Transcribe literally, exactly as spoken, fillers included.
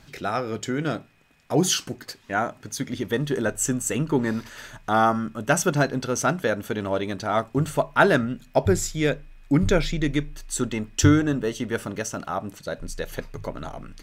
klarere Töne ausspuckt, ja, bezüglich eventueller Zinssenkungen. Ähm, und das wird halt interessant werden für den heutigen Tag und vor allem, ob es hier Unterschiede gibt zu den Tönen, welche wir von gestern Abend seitens der Fed bekommen haben.